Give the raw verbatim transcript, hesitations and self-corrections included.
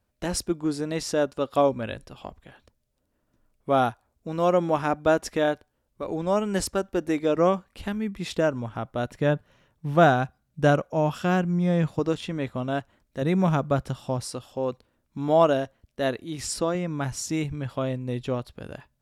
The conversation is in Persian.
دست به گزینه صد و قوم را انتخاب کرد و اونا رو محبت کرد و اونا رو نسبت به دیگران کمی بیشتر محبت کرد و در آخر میای خدا چی میکنه؟ در این محبت خاص خود ما را در عیسی مسیح میخواد نجات بده.